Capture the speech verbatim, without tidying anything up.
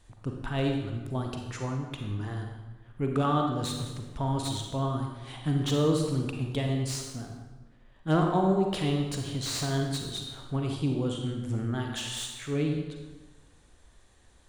the pavement like a drunken man, regardless of the passers-by, and jostling against them, and only came to his senses when he was in the next street.